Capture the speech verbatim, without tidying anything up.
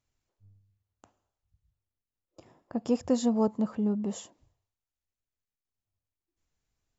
каких ты животных любишь